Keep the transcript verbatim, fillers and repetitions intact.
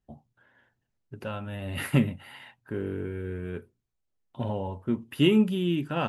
어, 그다음에 그, 어, 그 비행기가